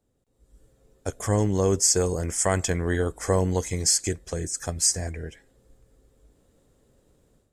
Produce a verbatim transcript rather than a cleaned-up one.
A chrome load sill and front and rear chrome-looking skid plates come standard.